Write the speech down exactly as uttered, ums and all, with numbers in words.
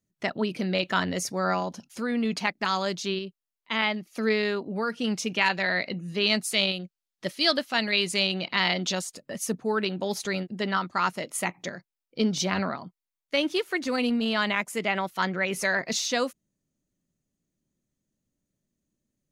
that we can make on this world through new technology and through working together, advancing the field of fundraising and just supporting, bolstering the nonprofit sector in general. Thank you for joining me on Accidental Fundraiser, a show